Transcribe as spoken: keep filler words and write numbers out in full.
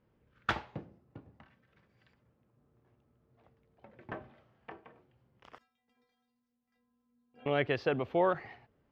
Like I said before,